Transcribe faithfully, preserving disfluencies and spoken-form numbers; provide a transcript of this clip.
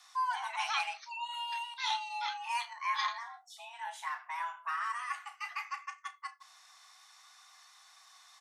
Ela não tira o chapéu para...